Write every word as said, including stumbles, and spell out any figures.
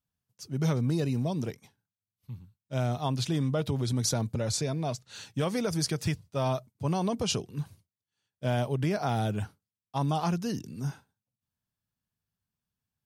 vi behöver mer invandring. Mm. Eh, Anders Lindberg tog vi som exempel här senast. Jag vill att vi ska titta på en annan person. Eh, och det är Anna Ardin.